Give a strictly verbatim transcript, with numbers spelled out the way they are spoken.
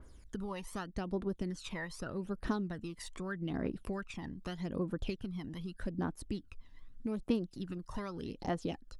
The boy sat doubled within his chair, so overcome by the extraordinary fortune that had overtaken him that he could not speak, nor think even clearly as yet.